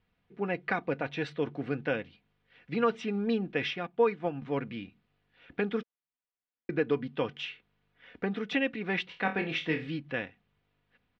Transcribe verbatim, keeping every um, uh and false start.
Pune capăt acestor cuvântări. Vino-ți în minte și apoi vom vorbi. Pentru ce de dobitoci? Pentru ce ne privești ca pe niște vite?